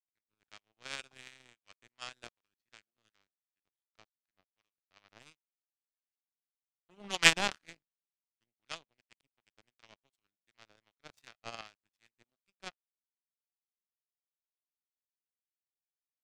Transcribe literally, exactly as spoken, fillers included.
de Cabo Verde, Guatemala, por decir algunos de los, de los casos que me acuerdo que estaban ahí. Hubo un homenaje vinculado con este equipo que también trabajó sobre el tema de la democracia al presidente Mujica.